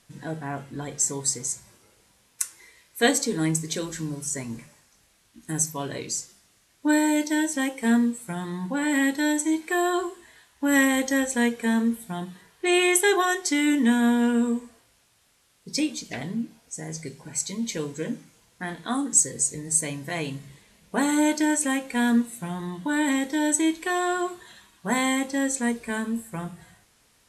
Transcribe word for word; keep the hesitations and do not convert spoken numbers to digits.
about light sources. First two lines the children will sing as follows. Where does light come from? Where does it go? Where does light come from? Please, I want to know. The teacher then says, good question, children, and answers in the same vein. Where does light come from? Where does it go? Where does light come from?